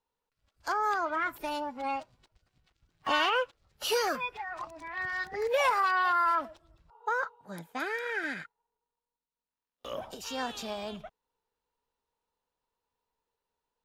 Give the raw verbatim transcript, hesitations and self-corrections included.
Oh, my favorite. Eh? No! What was that? It's your turn.